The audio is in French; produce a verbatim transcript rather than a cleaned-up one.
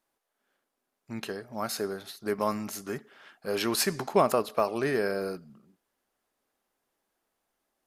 OK, ouais, c'est c'est des bonnes idées. Euh, j'ai aussi beaucoup entendu parler. euh,